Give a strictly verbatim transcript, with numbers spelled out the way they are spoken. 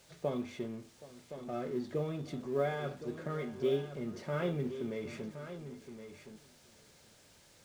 function uh, is going to grab the current date and time information